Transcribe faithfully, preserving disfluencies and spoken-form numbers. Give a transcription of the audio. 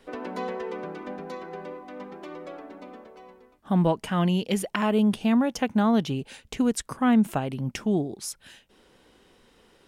Humboldt County is adding camera technology to its crime-fighting tools.